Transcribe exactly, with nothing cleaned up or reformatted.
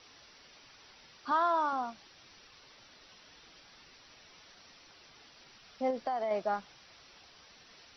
हाँ, हिलता रहेगा।